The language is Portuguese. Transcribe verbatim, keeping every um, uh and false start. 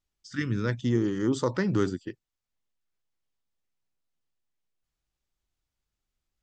Streams, né? Que eu só tenho dois aqui.